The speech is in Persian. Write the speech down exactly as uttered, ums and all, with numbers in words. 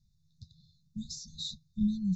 راستش من